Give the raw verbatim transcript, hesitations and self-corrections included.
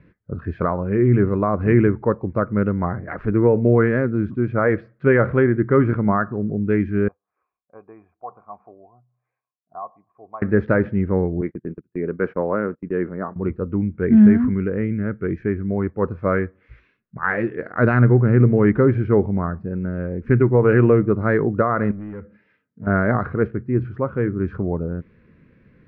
Ik had gisteren al heel even laat, heel even kort contact met hem. Maar ja, ik vind het wel mooi. Hè? Dus, dus hij heeft twee jaar geleden de keuze gemaakt om, om deze, uh, deze sport te gaan volgen. Hij had hij volgens mij destijds in ieder geval, hoe ik het interpreteerde, best wel hè, het idee van ja, moet ik dat doen? P S V mm. Formule één, hè? P S V is een mooie portefeuille. Maar uiteindelijk ook een hele mooie keuze zo gemaakt. En uh, ik vind het ook wel weer heel leuk dat hij ook daarin weer uh, ja, gerespecteerd verslaggever is geworden.